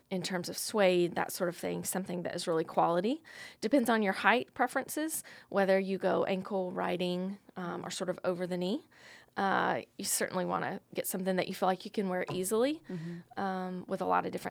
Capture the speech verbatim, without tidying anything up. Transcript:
in terms of suede, that sort of thing, something that is really quality. Depends on your height preferences, whether you go ankle riding um, or sort of over the knee. Uh, you certainly want to get something that you feel like you can wear easily mm-hmm. um, with a lot of different